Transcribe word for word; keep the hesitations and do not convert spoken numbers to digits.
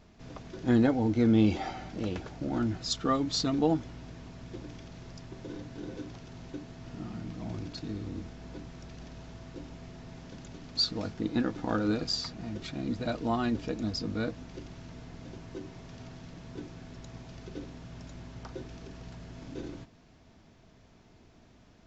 And it will give me a horn strobe symbol. I'm going to select the inner part of this and change that line thickness a bit.